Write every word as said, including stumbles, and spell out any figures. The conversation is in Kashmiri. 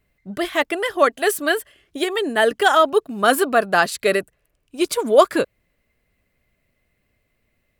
بہٕ ہیٚکہٕ نہٕ ہوٹلس منٛز ییمہ نلکہٕ آبک مزٕ برداشت کٔرتھ، یہ چھ ووکھٕ۔